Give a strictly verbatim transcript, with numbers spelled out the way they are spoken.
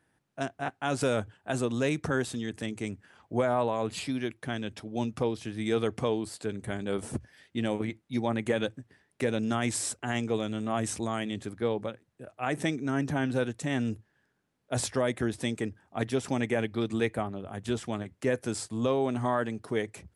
uh, as a as a lay person, you're thinking, well, I'll shoot it kind of to one post or to the other post, and kind of, you know, you, you want to get a get a nice angle and a nice line into the goal. But I think nine times out of ten, a striker is thinking, I just want to get a good lick on it. I just want to get this low and hard and quick,